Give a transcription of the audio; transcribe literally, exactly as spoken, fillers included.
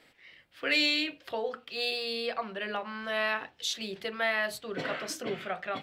Fordi folk i andre land sliter med store katastrofer akkurat